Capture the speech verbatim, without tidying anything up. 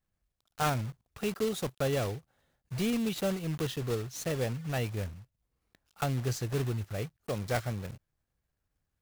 आं फैगौ सप्तायाव दि मिशन इम्पसिबल सेभेन नायगोन। आं गोसो गोरबोनिफ्राय रंजाखांदों।